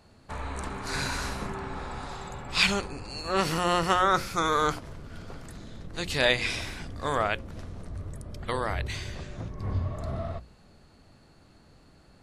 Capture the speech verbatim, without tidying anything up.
I don't... Okay. Alright. Alright.